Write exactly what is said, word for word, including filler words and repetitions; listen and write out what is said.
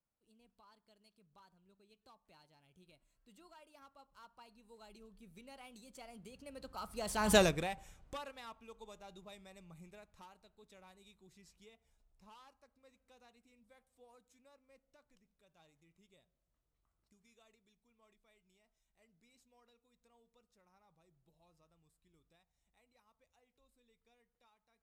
इन्हें पार करने के बाद हम लोग को ये टॉप पे आ जाना है, ठीक है। तो जो गाड़ी यहाँ पर आ पाएगी वो गाड़ी होगी विनर। एंड ये चैलेंज देखने में तो काफी आसान सा लग रहा है, पर मैं आप लोग को बता दूं भाई, मैंने महिंद्रा थार तक को चढ़ाने की कोशिश की है। थार तक में दिक्कत आ रही थी, इनफैक्ट फॉर्च्यूनर में तक दिक्कत आ रही थी, ठीक है, क्योंकि गाड़ी बिल्कुल मॉडिफाइड नहीं है। एंड बेस मॉडल को इतना ऊपर चढ़ाना भाई बहुत ज़्यादा मुश्किल होता है। एंड यहाँ पे अल्टो से लेकर टाटा